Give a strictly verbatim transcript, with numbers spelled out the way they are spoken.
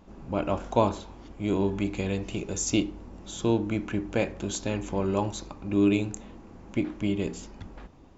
but of course you will be guaranteed A seat so be prepared to stand for longs during peak periods